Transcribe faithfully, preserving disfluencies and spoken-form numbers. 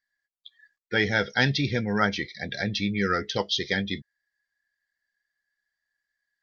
They have anti-hemorrhagic and anti-neurotoxic antibodies.